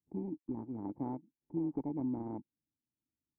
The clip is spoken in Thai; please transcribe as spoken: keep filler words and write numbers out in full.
ที่หลากหลายครับที่จะได้นำมา